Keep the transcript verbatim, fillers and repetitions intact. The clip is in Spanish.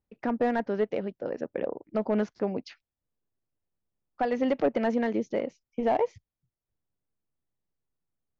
campeonatos de tejo y todo eso, pero no conozco mucho. ¿Cuál es el deporte nacional de ustedes? ¿Sí sabes?